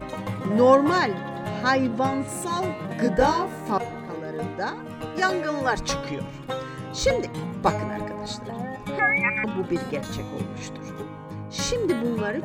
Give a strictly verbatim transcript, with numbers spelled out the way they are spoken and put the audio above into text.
normal hayvansal gıda fabrikalarında yangınlar çıkıyor. Şimdi bakın arkadaşlar, bu bir gerçek olmuştur. Şimdi bunları